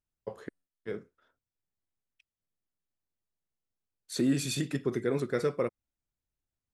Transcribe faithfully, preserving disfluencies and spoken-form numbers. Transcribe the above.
Cuphead. Sí, sí, sí, que hipotecaron su casa para...